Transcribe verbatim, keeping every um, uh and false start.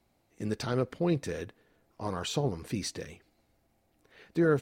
in the time appointed on our solemn feast day. There are